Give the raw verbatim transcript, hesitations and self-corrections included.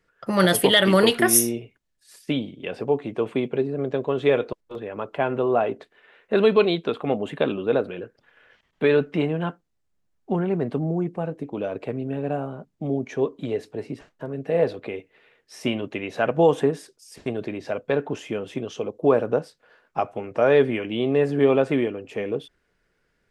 Como unas Hace poquito filarmónicas. fui, sí, hace poquito fui precisamente a un concierto, se llama Candlelight. Es muy bonito, es como música a la luz de las velas, pero tiene una, un elemento muy particular que a mí me agrada mucho y es precisamente eso, que sin utilizar voces, sin utilizar percusión, sino solo cuerdas, a punta de violines, violas y violonchelos,